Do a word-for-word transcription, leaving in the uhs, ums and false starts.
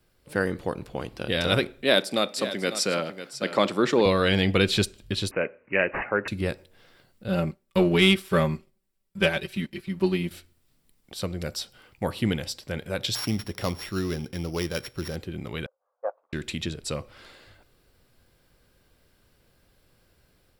very important point. That, yeah, and uh, I think yeah, it's not something, yeah, it's that's, not uh, something that's like uh, controversial or anything, but it's just it's just that yeah, it's hard to get um, away from that if you if you believe something that's more humanist, then that just seems to come through in, in the way that's presented, in the way that Peter teaches it. So